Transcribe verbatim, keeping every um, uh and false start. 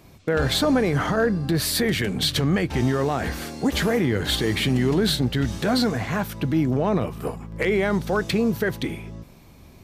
There are so many hard decisions to make in your life. Which radio station you listen to doesn't have to be one of them. A M fourteen fifty.